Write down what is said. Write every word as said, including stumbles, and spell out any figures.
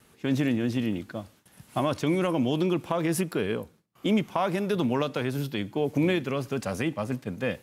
현실은 현실이니까 아마 정유라가 모든 걸 파악했을 거예요. 이미 파악했는데도 몰랐다 했을 수도 있고 국내에 들어와서 더 자세히 봤을 텐데